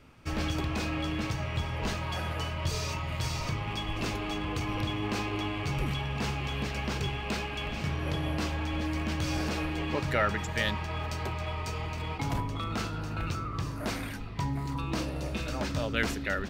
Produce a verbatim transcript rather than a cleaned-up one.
What garbage bin? I don't, oh, there's the garbage